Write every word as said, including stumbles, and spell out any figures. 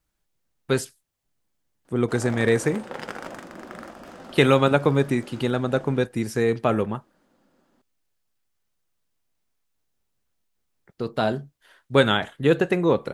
Pues, pues lo que se merece. ¿Quién lo manda a convertir? ¿Quién la manda a convertirse en paloma? Total. Bueno, a ver, yo te tengo otra.